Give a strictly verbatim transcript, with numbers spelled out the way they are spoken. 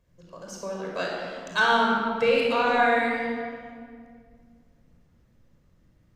A spoiler, but um, they are